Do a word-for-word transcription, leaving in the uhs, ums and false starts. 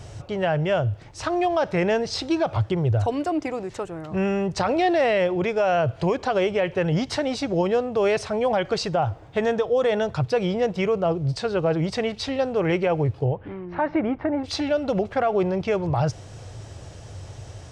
바뀌냐면 상용화되는 시기가 바뀝니다. 점점 뒤로 늦춰져요. 음, 작년에 우리가 도요타가 얘기할 때는 이천이십오 년도에 상용할 것이다 했는데 올해는 갑자기 이 년 뒤로 늦춰져가지고 이천이십칠 년도를 얘기하고 있고 음. 사실 이천이십칠 년도 목표로 하고 있는 기업은 많습니다.